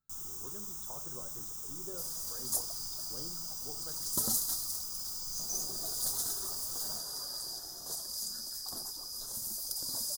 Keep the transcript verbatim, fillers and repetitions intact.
We're going to be talking about his A D A framework. Wayne, welcome back to the show.